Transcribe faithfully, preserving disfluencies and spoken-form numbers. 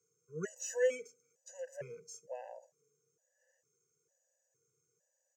Retreat to advance. Wow.